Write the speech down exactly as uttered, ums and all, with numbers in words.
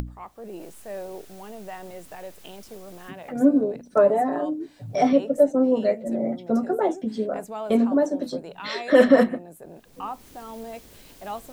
properties. So one of them is that it's anti-rheumatic, so Uhum. it's Fora possible é a with aches reputação and do lugar pains and também, né, tipo, eu nunca mais rheumatism, pedi lá. as well as Eu nunca mais vou helpful for pedir. the eyes, and as an ophthalmic. It also